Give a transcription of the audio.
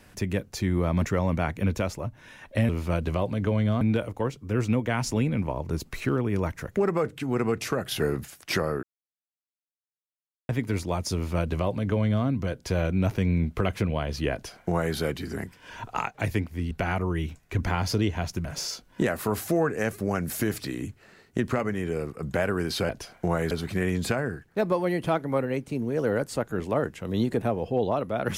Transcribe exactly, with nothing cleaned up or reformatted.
to get to uh, Montreal and back in a Tesla, and uh, development going on. And uh, of course, there's no gasoline involved. It's purely electric. What about what about trucks or charge? I think there's lots of uh, development going on, but uh, nothing production-wise yet. Why is that, do you think? I, I think the battery capacity has to miss. Yeah, for a Ford F one fifty, you'd probably need a, a battery this size. Why is a Canadian Tire? Yeah, but when you're talking about an eighteen-wheeler, that sucker's large. I mean, you could have a whole lot of batteries.